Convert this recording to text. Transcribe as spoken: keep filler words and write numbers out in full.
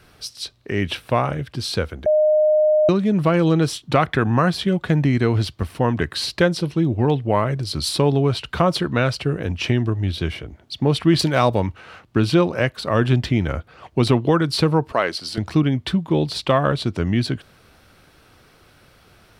age five to seventy. Brazilian violinist Doctor Marcio Candido has performed extensively worldwide as a soloist, concertmaster, and chamber musician. His most recent album, Brazil X Argentina, was awarded several prizes, including two gold stars at the Music